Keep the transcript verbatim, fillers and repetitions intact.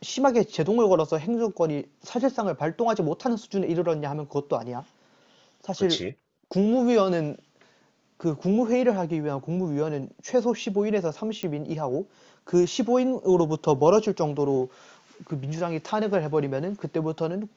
심하게 제동을 걸어서 행정권이 사실상을 발동하지 못하는 수준에 이르렀냐 하면 그것도 아니야. 사실 그치? 국무위원은 그 국무회의를 하기 위한 국무위원은 최소 십오 인에서 삼십 인 이하고 그 십오 인으로부터 멀어질 정도로 그 민주당이 탄핵을 해버리면은 그때부터는